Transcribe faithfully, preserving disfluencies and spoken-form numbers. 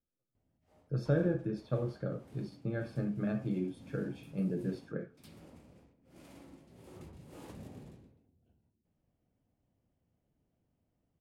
The site of this telescope is near Saint Matthew's Church in the district.